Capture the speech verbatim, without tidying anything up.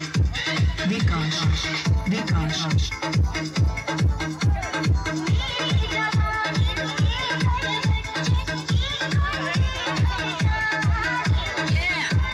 विकास विकास